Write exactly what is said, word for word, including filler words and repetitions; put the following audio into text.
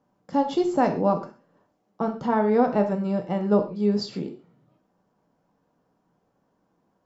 Countryside Walk Ontario Avenue and Loke Yew Street